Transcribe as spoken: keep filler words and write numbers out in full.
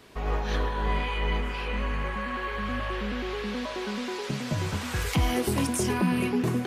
Every time